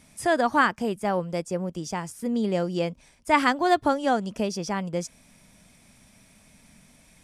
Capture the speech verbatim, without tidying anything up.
测的话，可以在我们的节目底下私密留言。在韩国的朋友，你可以写下你的